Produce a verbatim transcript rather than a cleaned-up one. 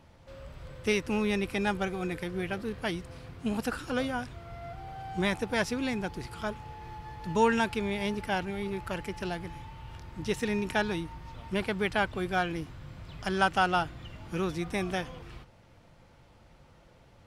ਤੇ ਤੂੰ ਯਾਨੀ ਕਿ ਨੰਬਰ ਉਹਨੇ ਕਿਹਾ ਬੇਟਾ ਤੁਸੀਂ ਭਾਈ ਮੂੰਹ ਤੇ ਖਾ ਲਓ ਯਾਰ, ਮੈਂ ਤਾਂ ਪੈਸੇ ਵੀ ਲੈਂਦਾ, ਤੁਸੀਂ ਖਾ ਲਓ। ਬੋਲਣਾ ਕਿਵੇਂ ਇੰਝ ਕਰਨੀ ਕਰਕੇ ਚਲਾ ਗਿਆ। ਜਿਸ ਲਈ ਨਿਕਲ ਹੋਈ ਮੈਂ ਕਿਹਾ ਬੇਟਾ ਕੋਈ ਗੱਲ ਨਹੀਂ, ਅੱਲਾਹ ਤਾਲਾ ਰੋਜ਼ੀ ਦਿੰਦਾ।